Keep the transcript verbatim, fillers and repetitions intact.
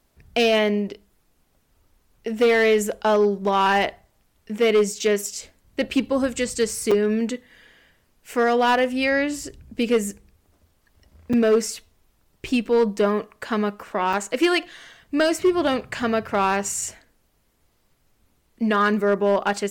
And there is a lot that is just, that people have just assumed for a lot of years, because most people don't come across, I feel like most people don't come across nonverbal autistic